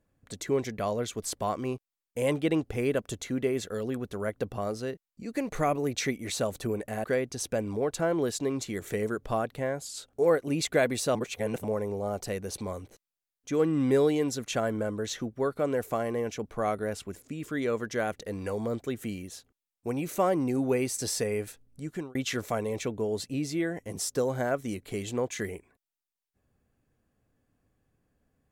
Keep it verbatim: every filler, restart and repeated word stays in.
to two hundred dollars with SpotMe and getting paid up to two days early with direct deposit, you can probably treat yourself to an upgrade to spend more time listening to your favorite podcasts, or at least grab yourself a morning latte this month. Join millions of Chime members who work on their financial progress with fee-free overdraft and no monthly fees. When you find new ways to save, you can reach your financial goals easier and still have the occasional treat.